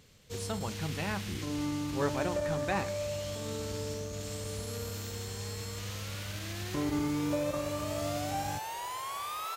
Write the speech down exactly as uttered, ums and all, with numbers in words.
if someone comes after you, or if I don't come back.